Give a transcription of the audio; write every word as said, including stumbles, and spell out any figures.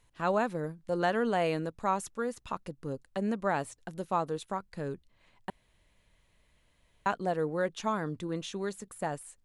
However, the letter lay in the prosperous pocketbook in the breast of the father's frock coat. That letter were a charm to ensure success.